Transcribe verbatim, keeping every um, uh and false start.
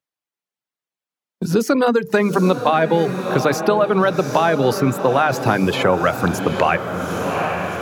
Is this another thing from the Bible? Because I still haven't read the Bible since the last time the show referenced the Bible.